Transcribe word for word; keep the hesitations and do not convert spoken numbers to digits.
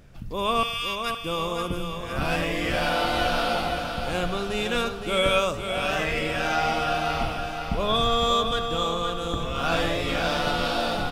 Oh, Madonna, Aya, Emelina girl, Aya. Oh, Madonna, Aya.